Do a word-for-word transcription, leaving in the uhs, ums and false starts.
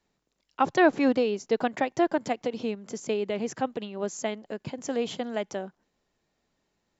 After a few days the contractor contacted him to say that his company was sent a cancellation letter